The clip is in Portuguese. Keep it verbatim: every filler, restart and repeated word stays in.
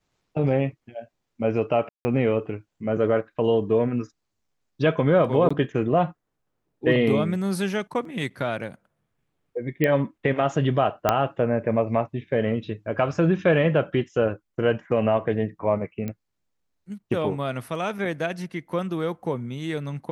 também. É. Mas eu tava pensando em outro. Mas agora que tu falou o Domino's. Já comeu a Pô, boa o, pizza de lá? o Tem. Domino's eu já comi, cara. Eu vi que é um- tem massa de batata, né? Tem umas massas diferentes. Acaba sendo diferente da pizza tradicional que a gente come aqui, né? Então, Tipo, mano, falar a verdade é que quando eu comi, eu não